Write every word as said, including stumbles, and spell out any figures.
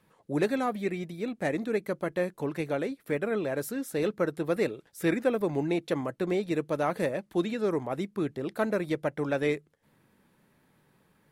உலகளாவிய ரீதியில் பரிந்துரைக்கப்பட்ட கொள்கைகளை பெடரல் அரசு செயல்படுத்துவதில் சிறிதளவு முன்னேற்றம் மட்டுமே இருப்பதாக புதியதொரு மதிப்பீட்டில் கண்டறியப்பட்டுள்ளது.